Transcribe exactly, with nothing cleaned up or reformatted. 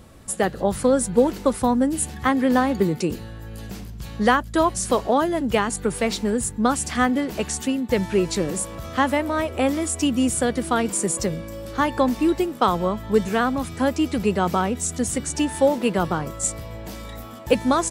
that offers both performance and reliability. Laptops for oil and gas professionals must handle extreme temperatures, have M I L S T D certified system, high computing power with RAM of thirty-two gigabytes to sixty-four gigabytes. It must